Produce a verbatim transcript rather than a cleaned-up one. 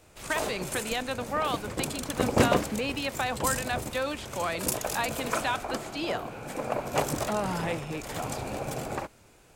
prepping for the end of the world and thinking to themselves, maybe if I hoard enough Dogecoin, I can stop the steal. Oh, I hate Costco.